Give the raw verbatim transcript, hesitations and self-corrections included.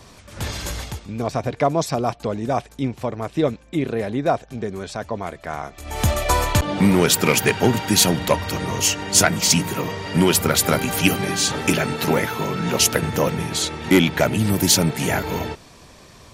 Nos acercamos a la actualidad, información y realidad de nuestra comarca. Nuestros deportes autóctonos, San Isidro, nuestras tradiciones, el antruejo, los pendones, el Camino de Santiago.